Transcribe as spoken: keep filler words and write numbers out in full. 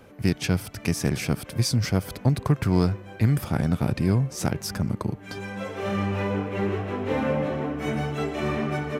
Wirtschaft, Gesellschaft, Wissenschaft und Kultur im Freien Radio Salzkammergut.